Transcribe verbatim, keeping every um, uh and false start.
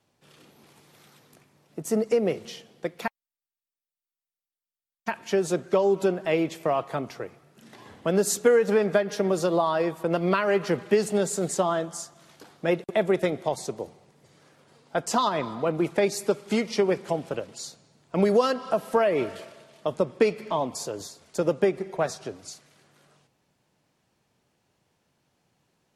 It's an image that ca captures a golden age for our country, when the spirit of invention was alive and the marriage of business and science made everything possible. A time when we faced the future with confidence, and we weren't afraid of the big answers to the big questions.